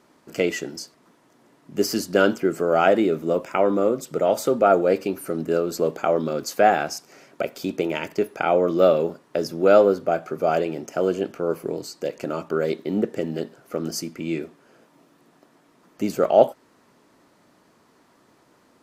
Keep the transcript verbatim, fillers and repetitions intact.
applications. This is done through a variety of low power modes, but also by waking from those low power modes fast, by keeping active power low, as well as by providing intelligent peripherals that can operate independent from the C P U. These are all